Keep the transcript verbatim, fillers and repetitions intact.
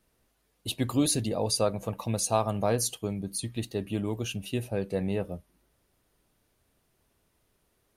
Ich begrüße die Aussagen von Kommissarin Wallström bezüglich der biologischen Vielfalt der Meere.